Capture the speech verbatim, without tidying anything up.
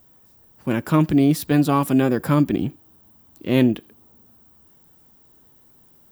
when a company spins off another company and